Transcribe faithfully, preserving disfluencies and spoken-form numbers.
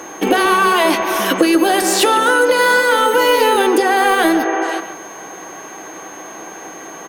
We were strong, now we're undone.